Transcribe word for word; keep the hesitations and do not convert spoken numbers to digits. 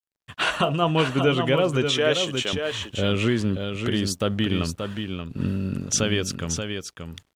Она может быть даже гораздо чаще, чем жизнь при стабильном советском